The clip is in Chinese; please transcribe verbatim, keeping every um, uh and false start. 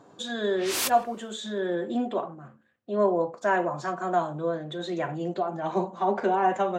是要不就是英短嘛，因为我在网上看到很多人就是养英短，然后好可爱，它们